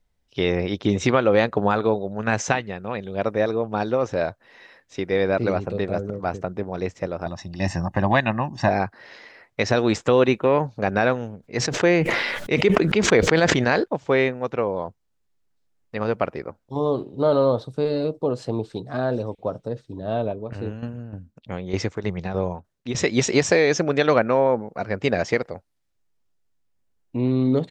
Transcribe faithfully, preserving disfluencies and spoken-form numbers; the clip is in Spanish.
que, y que encima lo vean como algo, como una hazaña, ¿no? En lugar de algo malo, o sea, sí debe darle Sí, bastante, bast- totalmente. bastante molestia a los, a los ingleses, ¿no? Pero bueno, ¿no? O sea, es algo histórico, ganaron, ese fue, ¿en qué, en qué fue? ¿Fue en la final o fue en otro, en otro partido? No, no, no, no, eso fue por semifinales o cuartos de final, algo así. Mm, no, y ahí se fue eliminado. Y ese, y ese, y ese, ese mundial lo ganó Argentina, ¿cierto? Mm, No